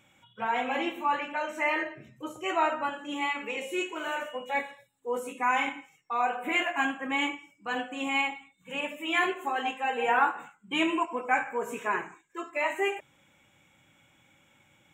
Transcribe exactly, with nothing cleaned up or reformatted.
Primary follicle cell, उसके बाद बनती हैं वेसिकुलर पुटक कोशिकाएं और फिर अंत में बनती हैं ग्रेफियन फॉलिकल या डिम्ब पुटक कोशिकाएं। तो कैसे